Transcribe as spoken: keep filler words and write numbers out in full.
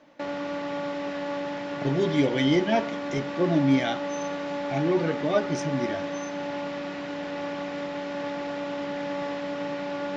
Argudio gehienak ekonomia alorrekoak izan dira.